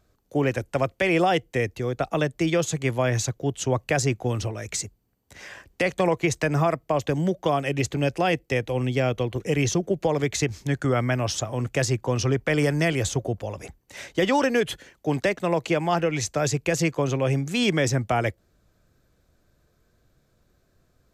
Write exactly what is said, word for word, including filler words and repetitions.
kuljetettavat pelilaitteet, joita alettiin jossakin vaiheessa kutsua käsikonsoleiksi. Teknologisten harppausten mukaan edistyneet laitteet on jaoteltu eri sukupolviksi. Nykyään menossa on käsikonsolipelien neljäs sukupolvi. Ja juuri nyt, kun teknologia mahdollistaisi käsikonsoloihin viimeisen päälle